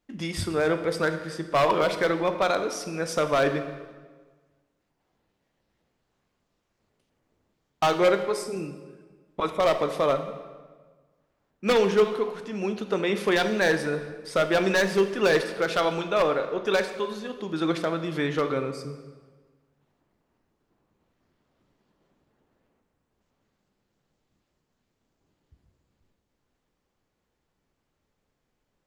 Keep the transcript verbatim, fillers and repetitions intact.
disso, não era o personagem principal. Eu acho que era alguma parada assim, nessa vibe. Agora, tipo assim, pode falar, pode falar. Não, um jogo que eu curti muito também foi Amnésia, sabe? Amnésia e Outlast, que eu achava muito da hora. Outlast, todos os YouTubers eu gostava de ver jogando assim.